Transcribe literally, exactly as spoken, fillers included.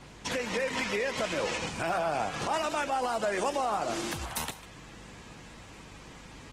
Tem game, ninguém entra, meu. Ah, fala mais balada aí, vambora.